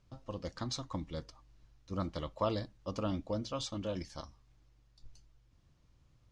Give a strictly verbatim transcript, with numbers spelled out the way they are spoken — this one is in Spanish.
por descansos completos, durante los cuales otros encuentros son realizados.